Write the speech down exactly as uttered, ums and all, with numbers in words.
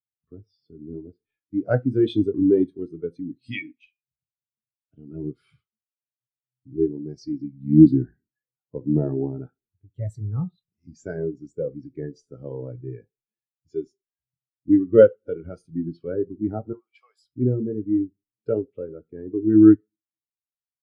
Press said no. The accusations that were made towards Lavezzi were huge. I don't know if Lionel Messi is a user of marijuana. I'm guessing not. He sounds as though he's against the whole idea. He says, we regret that it has to be this way, but we have no choice. We know many of you don't play that game, but we were